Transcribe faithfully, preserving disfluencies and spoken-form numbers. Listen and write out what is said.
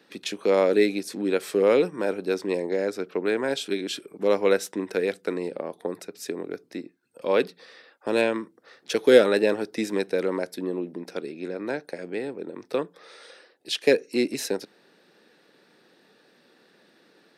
pítsuk a régit újra föl, mert hogy az milyen gáz, vagy problémás, végülis valahol ezt mintha értené a koncepció mögötti agy, hanem csak olyan legyen, hogy tíz méterről már tudjon úgy, mintha régi lenne, kb. Vagy nem tudom. És ke- iszonyat